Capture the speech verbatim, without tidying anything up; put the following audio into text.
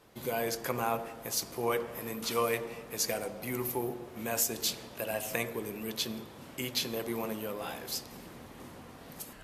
You guys come out and support and enjoy it. It's got a beautiful message that I think will enrich each and every one of your lives.